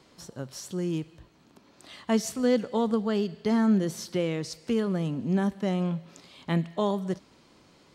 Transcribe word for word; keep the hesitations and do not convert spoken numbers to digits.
of sleep. I slid all the way down the stairs, feeling nothing, and all the